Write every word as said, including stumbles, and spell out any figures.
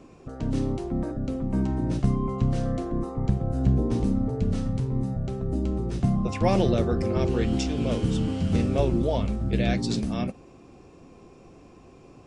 The throttle lever can operate in two modes. In mode one, it acts as an on